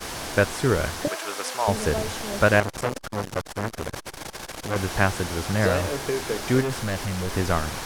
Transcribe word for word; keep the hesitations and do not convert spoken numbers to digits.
Bethsura, which was a small city, but at subsequent Bethsura, where the passage was narrow, Judas met him with his army.